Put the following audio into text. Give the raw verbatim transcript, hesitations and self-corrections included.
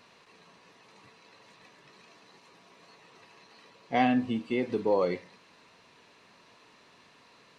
And he gave the boy